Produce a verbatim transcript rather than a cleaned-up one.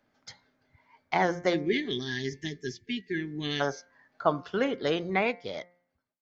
as they realized that the speaker was completely naked.